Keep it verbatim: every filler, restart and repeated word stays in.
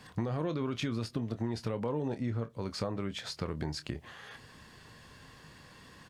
Нагороди вручив заступник міністра оборони Ігор Олександрович Старобінський.